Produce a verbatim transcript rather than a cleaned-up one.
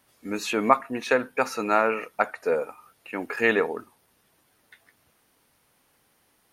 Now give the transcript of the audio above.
Monsieur Marc Michel Personnages, acteurs, qui ont créé les rôles.